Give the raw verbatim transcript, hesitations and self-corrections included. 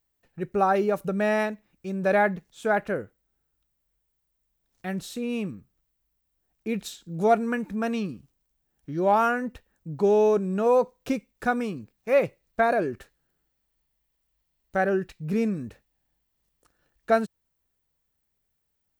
Reply of the man in the red sweater. And Sim, it's government money. You aren't go no kick coming. Hey, Parrot. Parrot grinned. Cons